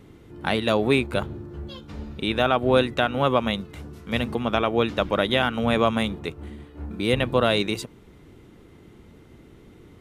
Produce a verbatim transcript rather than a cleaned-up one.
Ahí la ubica y da la vuelta nuevamente. Miren cómo da la vuelta por allá nuevamente. Viene por ahí, dice